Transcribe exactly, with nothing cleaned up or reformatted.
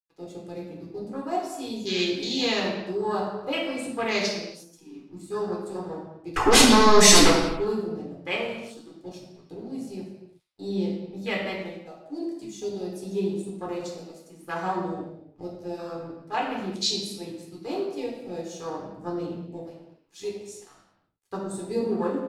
Тому що перейти до контроверсії і до такої суперечності усього цього підходу щодо впливу на людей, щодо пошуку друзів. І є декілька пунктів щодо цієї суперечливості загалом. От Карнегі вчить своїх студентів, що вони повинні вчитися в таку собі роль